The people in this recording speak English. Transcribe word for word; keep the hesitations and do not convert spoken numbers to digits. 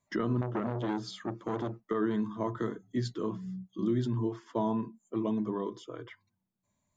German grenadiers reported burying Hawker east of Luisenhof farm along the roadside.